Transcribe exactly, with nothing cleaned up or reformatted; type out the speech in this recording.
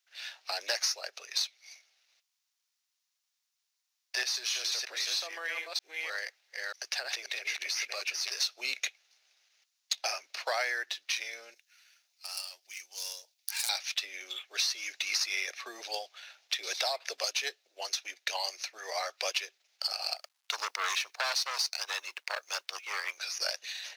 Uh, next slide, please. This is just a brief summary where Aaron attempting to introduce the budget this week. Um, prior to June, uh, we will have to receive D C A approval to adopt the budget once we've gone through our budget uh, deliberation process and any departmental hearings that